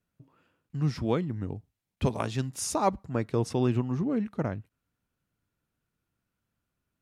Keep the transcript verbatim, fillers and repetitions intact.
no joelho, meu. Toda a gente sabe como é que ele se aleijou no joelho, caralho.